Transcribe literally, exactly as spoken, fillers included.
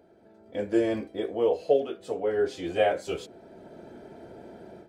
and then it will hold it to where she's at. So